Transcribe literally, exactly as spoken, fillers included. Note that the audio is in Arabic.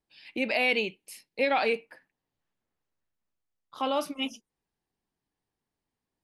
يبقى يا ريت، ايه رأيك؟ خلاص ماشي.